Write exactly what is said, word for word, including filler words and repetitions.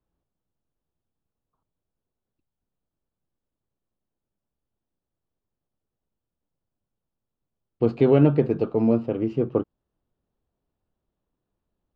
Pues qué bueno que te tocó un buen servicio, porque